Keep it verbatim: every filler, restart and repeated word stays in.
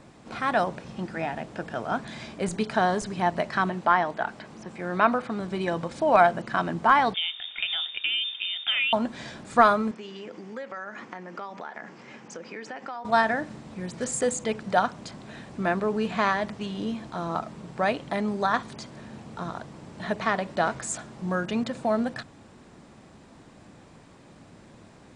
hepatopancreatic papilla is because we have that common bile duct. So if you remember from the video before, the common bile duct from the liver and the gallbladder. So here's that gallbladder, here's the cystic duct. Remember we had the uh, right and left uh, hepatic ducts merging to form the